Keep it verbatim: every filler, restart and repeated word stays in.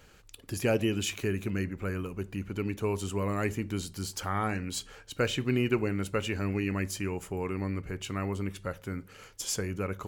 there's the idea that Shaqiri can maybe play a little bit deeper than we thought as well. And I think there's there's times, especially if we need a win, especially home, where you might see all four of them on the pitch. And I wasn't expecting to save that a couple